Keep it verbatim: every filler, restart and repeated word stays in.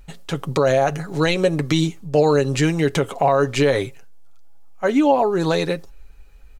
took Brad. Raymond B. Boren Junior took R J. Are you all related?